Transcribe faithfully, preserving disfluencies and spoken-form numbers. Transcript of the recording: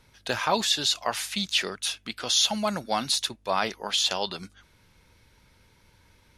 The houses are featured because someone wants to buy or sell them.